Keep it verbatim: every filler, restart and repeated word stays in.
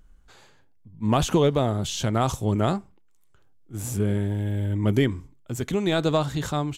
מה שקורה בשנה האחרונה, זה מדהים. אז זה כאילו נהיה הדבר הכי חם